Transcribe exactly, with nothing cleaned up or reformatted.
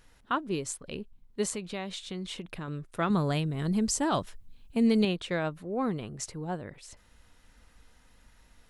Obviously, the suggestion should come from a layman himself, in the nature of warnings to others.